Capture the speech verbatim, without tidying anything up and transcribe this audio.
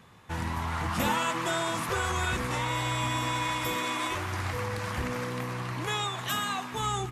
God knows we're worthy.